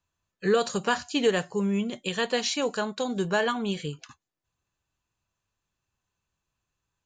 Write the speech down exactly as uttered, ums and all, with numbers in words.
L'autre partie de la commune est rattachée au canton de Ballan-Miré.